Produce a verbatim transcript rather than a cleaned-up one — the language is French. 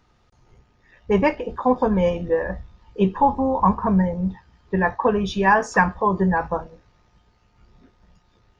L'évêque est confirmé le et pourvu en commende de la collégiale Saint-Paul de Narbonne.